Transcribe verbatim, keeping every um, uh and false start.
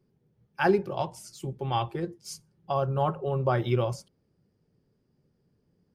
Aliprox supermarkets are not owned by Eros.